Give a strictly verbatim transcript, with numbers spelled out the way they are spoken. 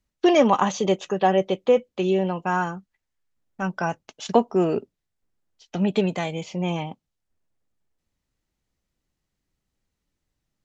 船も足で作られててっていうのが、なんか、すごく、ちょっと見てみたいですね。